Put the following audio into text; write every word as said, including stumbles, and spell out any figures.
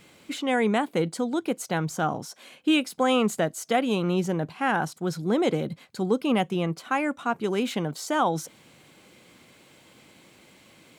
method to look at stem cells. He explains that studying these in the past was limited to looking at the entire population of cells.